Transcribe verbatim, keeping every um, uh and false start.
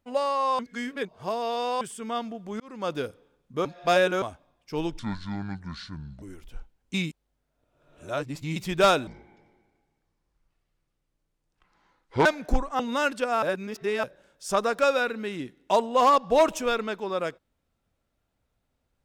Allah güven. Ha Müslüman bu buyurmadı. Bayılma. Çoluk çocuğunu düşün buyurdu. İyi. La itidal. Hem Kur'anlarca sadaka vermeyi Allah'a borç vermek olarak